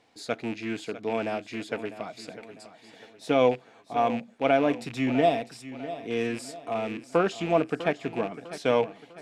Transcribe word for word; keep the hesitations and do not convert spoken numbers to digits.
sucking juice or blowing out juice every five seconds. So um, what I like to do next is, um, first you want to protect your grommet. So